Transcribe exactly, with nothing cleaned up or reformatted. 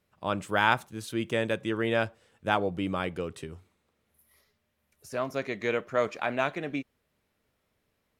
on draft this weekend at the arena, that will be my go-to. Sounds like a good approach. I'm not going to be